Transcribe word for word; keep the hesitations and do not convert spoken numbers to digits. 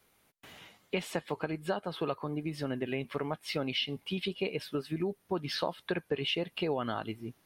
Essa è focalizzata sulla condivisione delle informazioni scientifiche e sullo sviluppo di software per ricerche o analisi.